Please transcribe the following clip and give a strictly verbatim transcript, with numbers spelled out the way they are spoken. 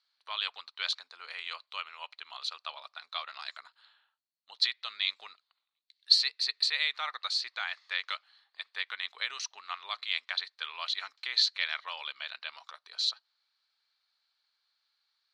valiokuntatyöskentely ei ole toiminut optimaalisella tavalla tämän kauden aikana. Mutta sitten on niin kuin, se, se, se ei tarkoita sitä, etteikö, etteikö niin kuin eduskunnan lakien käsittelyllä olisi ihan keskeinen rooli meidän demokratiassa.